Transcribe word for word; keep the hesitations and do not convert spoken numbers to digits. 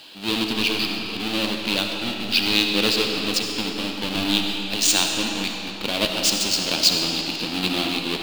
Vieme teda, že už minulého piatku už je rezervovať v tom konaní aj zákon o ich úpravách a síce zmrazovanie týchto minimálnych dôchodkov.